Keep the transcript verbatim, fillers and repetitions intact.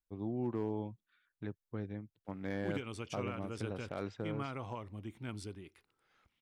duro, le pueden poner Ugyanaz a család vezette, immár a harmadik nemzedék.